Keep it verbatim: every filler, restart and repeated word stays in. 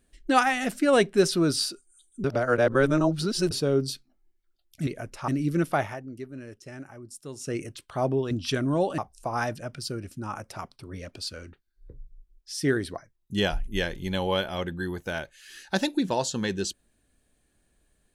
No, I, I feel like this was the better, better than all these episodes. A top, and even if I hadn't given it a ten, I would still say it's probably in general a top five episode, if not a top three episode, series wide. Yeah, yeah. You know what? I would agree with that. I think we've also made this